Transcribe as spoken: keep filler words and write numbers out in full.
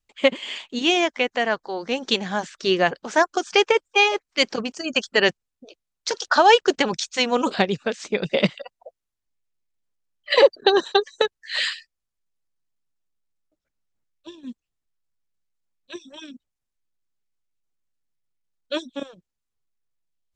家焼けたら、こう、元気なハスキーが、お散歩連れてってって飛びついてきたら、ちょっと可愛くてもきついものがありますよね。うん、うん、うん、うん、うん。